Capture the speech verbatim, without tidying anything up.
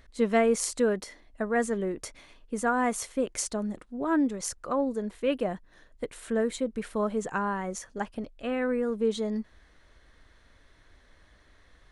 Gervase stood, irresolute, his eyes fixed on that wondrous golden figure that floated before his eyes like an aerial vision.